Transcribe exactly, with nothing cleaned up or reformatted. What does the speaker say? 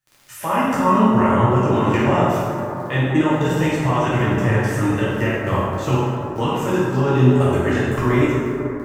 Find common ground with the ones you love. And, you know, just take positive intent from the get go. So look for the good in others and create